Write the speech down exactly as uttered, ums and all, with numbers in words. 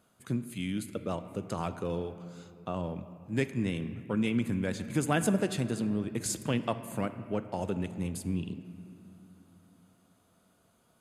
confused about the Dago um, nickname or naming convention because Lan Samantha Chang doesn't really explain up front what all the nicknames mean.